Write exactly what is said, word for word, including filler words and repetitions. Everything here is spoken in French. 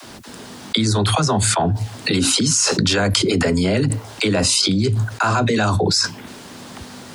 Ils ont trois enfants, les fils Jack et Daniel et la fille Arabella Rose.